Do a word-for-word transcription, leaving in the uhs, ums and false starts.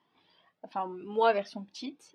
Enfin, moi, version petite.